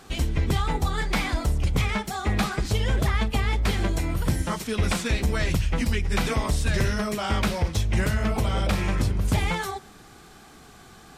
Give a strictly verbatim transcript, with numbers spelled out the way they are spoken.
No one else can ever want you like I do. I feel the same way. You make the dawn say, girl, I want you. Girl, I need you.